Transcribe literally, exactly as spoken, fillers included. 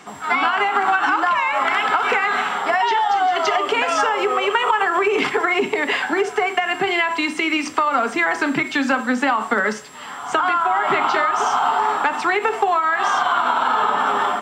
Not everyone. Okay. Okay. Just, just in case uh, you, you may want to re, re, restate that opinion after you see these photos. Here are some pictures of Griselle first. Some before pictures. Got three befores.